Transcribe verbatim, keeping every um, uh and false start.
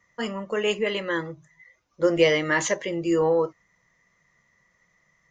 en un colegio alemán, donde además aprendió